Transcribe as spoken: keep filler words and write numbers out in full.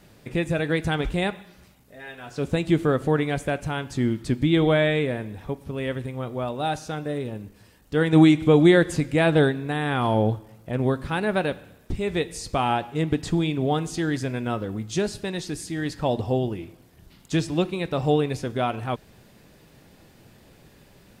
The kids had a great time at camp, and uh, so thank you for affording us that time to, to be away, and hopefully everything went well last Sunday and during the week. But we are together now, and we're kind of at a pivot spot in between one series and another. We just finished a series called Holy, just looking at the holiness of God and how